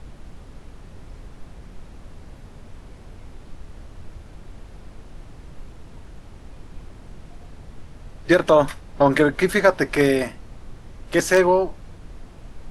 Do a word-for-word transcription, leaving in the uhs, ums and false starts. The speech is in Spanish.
Cierto, aunque aquí fíjate que, que ese ego